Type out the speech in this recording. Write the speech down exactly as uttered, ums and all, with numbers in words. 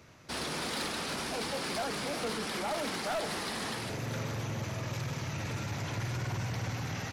Oh, fucking hell, it's almost two hours as well.